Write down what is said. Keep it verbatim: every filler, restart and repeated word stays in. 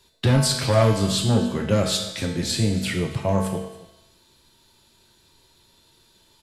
Dense clouds of smoke or dust can be seen through a powerful